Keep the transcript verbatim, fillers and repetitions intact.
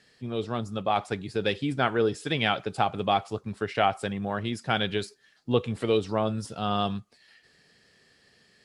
those runs in the box, like you said, that he's not really sitting out at the top of the box looking for shots anymore. He's kind of just looking for those runs. Um,